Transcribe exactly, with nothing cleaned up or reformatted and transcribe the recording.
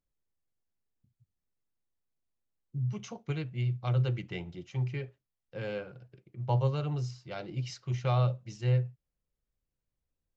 Bu çok böyle bir arada bir denge. Çünkü e, babalarımız yani X kuşağı bize